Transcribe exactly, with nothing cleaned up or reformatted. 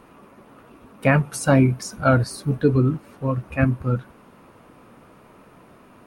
Campsites are suitable for camper.